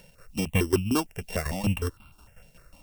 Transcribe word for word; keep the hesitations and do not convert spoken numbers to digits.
that they would milk the cow and